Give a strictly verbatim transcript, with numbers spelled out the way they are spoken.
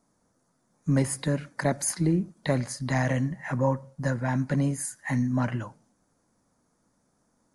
Mister Crepsley tells Darren about the Vampaneze and Marlowe.